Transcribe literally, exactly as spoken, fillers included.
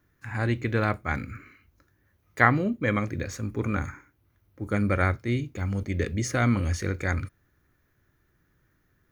Hari kedelapan. Kamu memang tidak sempurna, bukan berarti kamu tidak bisa menghasilkan.